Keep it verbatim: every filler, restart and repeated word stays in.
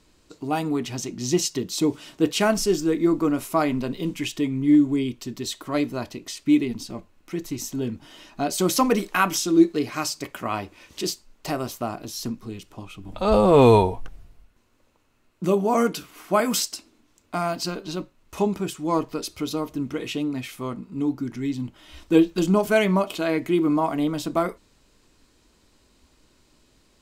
language has existed. So the chances that you're going to find an interesting new way to describe that experience are pretty slim. Uh, so somebody absolutely has to cry. Just tell us that as simply as possible. Oh. The word whilst, uh, it's, a, it's a pompous word that's preserved in British English for no good reason. There, there's not very much I agree with Martin Amis about.